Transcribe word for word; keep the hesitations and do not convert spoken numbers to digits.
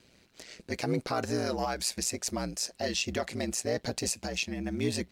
becoming part of their lives for six months as she documents their participation in a music